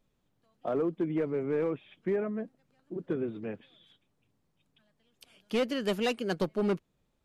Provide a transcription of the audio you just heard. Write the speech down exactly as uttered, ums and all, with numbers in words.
αλλά ούτε διαβεβαιώσεις πήραμε, ούτε δεσμεύσεις. Κύριε Τριανταφυλλάκη, να το πούμε